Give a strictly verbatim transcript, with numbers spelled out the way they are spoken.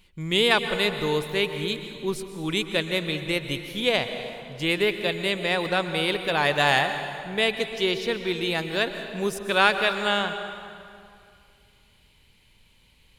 में अपने दोस्तै गी उस कुड़ी कन्नै मिलदे दिक्खियै जेह्दे कन्नै में उ'दा मेल कराए दा ऐ, में इक चेशर बिल्ली आंह्‌गर मुस्कराऽ करनां।